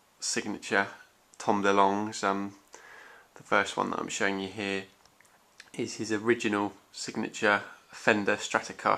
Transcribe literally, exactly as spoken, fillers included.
signature Tom DeLonge's. Um, the first one that I'm showing you here is his original signature Fender Stratocaster